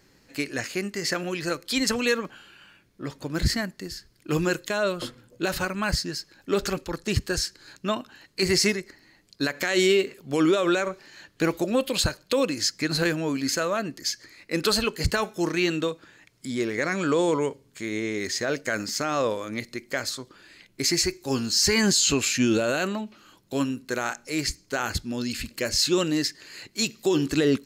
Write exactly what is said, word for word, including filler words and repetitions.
Que la gente se ha movilizado. ¿Quiénes se movilizaron? Los comerciantes, los mercados, las farmacias, los transportistas, ¿no? Es decir, la calle volvió a hablar, pero con otros actores que no se habían movilizado antes. Entonces lo que está ocurriendo, y el gran logro que se ha alcanzado en este caso, es ese consenso ciudadano contra estas modificaciones y contra el